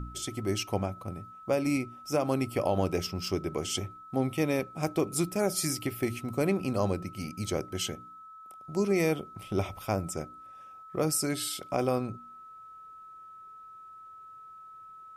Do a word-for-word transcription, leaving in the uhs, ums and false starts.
باشه که بهش کمک کنه، ولی زمانی که آمادهشون شده باشه. ممکنه حتی زودتر از چیزی که فکر میکنیم این آمادگی ایجاد بشه. برویر لبخند زد. راستش الان